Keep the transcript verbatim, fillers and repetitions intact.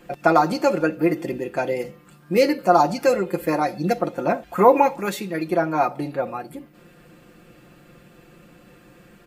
தல அஜித் அவர்கள் வீடு திரும்பியிருக்காரு. மேலும் தல அஜித் அவர்களுக்கு ஃபேரா இந்த படத்துல குரோமா குரோஷி நடிக்கிறாங்க அப்படின்ற மாதிரியும்